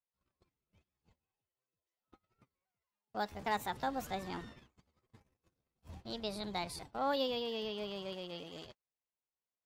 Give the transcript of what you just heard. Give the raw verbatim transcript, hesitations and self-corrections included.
Вот как раз автобус возьмем. И бежим дальше. Ой-ой-ой-ой-ой-ой-ой-ой-ой-ой-ой.